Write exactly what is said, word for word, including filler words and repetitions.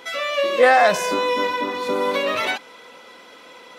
Yes.